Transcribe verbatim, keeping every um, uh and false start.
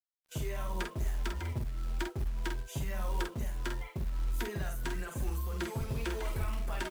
Shareholder, shareholder. Fellas, in a phone, so you